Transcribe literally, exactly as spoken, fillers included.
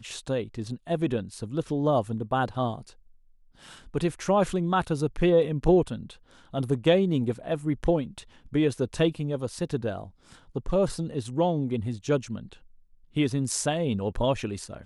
state is an evidence of little love and a bad heart. But if trifling matters appear important, and the gaining of every point be as the taking of a citadel, the person is wrong in his judgment. He is insane, or partially so.